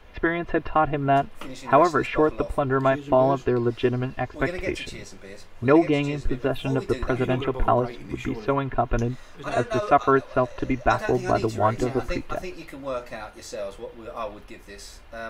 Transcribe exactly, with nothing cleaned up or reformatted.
Experience had taught him that, however short the plunder might fall of their legitimate expectations, no gang in possession of the presidential palace would be so incompetent as to suffer itself to be baffled by the want of a pretext. I think you can work out yourselves what I would give this. Um,